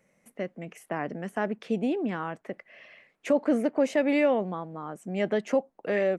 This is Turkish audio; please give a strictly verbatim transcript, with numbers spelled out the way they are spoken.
Hissetmek isterdim. Mesela bir kediyim ya artık. Çok hızlı koşabiliyor olmam lazım ya da çok e,